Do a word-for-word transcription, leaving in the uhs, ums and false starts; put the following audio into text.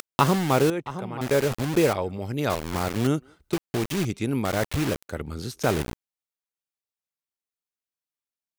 اہم مرٲٹھۍ کمانڈر ہمبی راو موہَنے آو مارنہٕ تہٕ فوجی ہیٚتِن مراٹھی لشکر منٛزٕ ژلٕنۍ۔